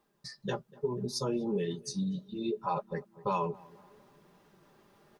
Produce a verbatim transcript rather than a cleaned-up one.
一般雖未至於壓力煲